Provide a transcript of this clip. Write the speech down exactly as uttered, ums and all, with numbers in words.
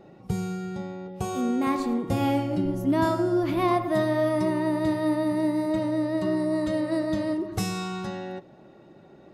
Imagine there's no heaven.